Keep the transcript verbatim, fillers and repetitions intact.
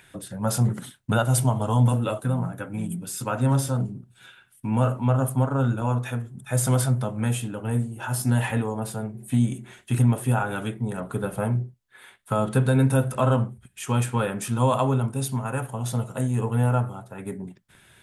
بس يعني مثلا بدات اسمع مروان بابلو او كده ما عجبنيش، بس بعديها مثلا مر- مرة في مرة اللي هو بتحب بتحس مثلا طب ماشي الأغنية دي حاسس إنها حلوة، مثلا في في كلمة فيها عجبتني أو كده فاهم. فبتبدأ إن أنت تقرب شوية شوية، مش اللي هو أول لما تسمع راب خلاص أنا أي أغنية راب هتعجبني.